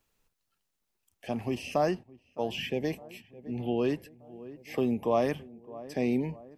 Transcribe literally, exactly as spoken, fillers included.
Canhwyllau Bolsiefic yng Nghlwyd, Llwyngwair, Teim,